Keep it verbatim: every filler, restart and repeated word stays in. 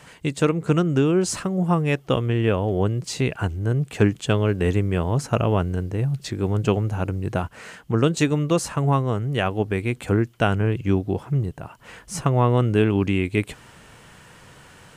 이처럼 그는 늘 상황에 떠밀려 원치 않는 결정을 내리며 살아왔는데요. 지금은 조금 다릅니다. 물론 지금도 상황은 야곱에게 결단을 요구합니다. 상황은 늘 우리에게